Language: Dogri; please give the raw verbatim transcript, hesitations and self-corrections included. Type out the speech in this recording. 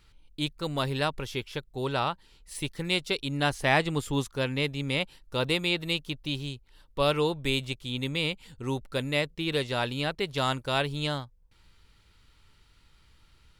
इक महिला प्रशिक्षक कोला सिक्खने च इन्ना सैह्‌ज मसूस करने दी में कदें मेद नेईं कीती ही, पर ओह् बेजकीनमें रूप कन्नै धीरजै आह्‌लियां ते जानकार हियां।